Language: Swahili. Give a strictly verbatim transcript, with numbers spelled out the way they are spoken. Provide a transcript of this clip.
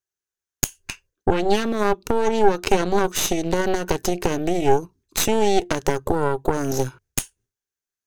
Wanyama wa pori wakiamua kushindana katika mbio, chui atakuwa wa kwanza.